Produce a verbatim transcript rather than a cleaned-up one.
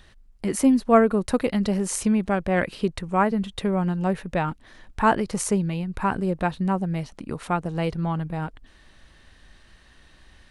It seems Warrigal took it into his semi-barbaric head to ride into Turon and loaf about, partly to see me and partly about another matter that your father laid him on about.